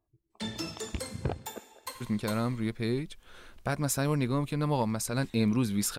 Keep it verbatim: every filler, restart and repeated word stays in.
میکردم روی پیج. بعد مثلا یه بار نگاه میکردم آقا مثلا امروز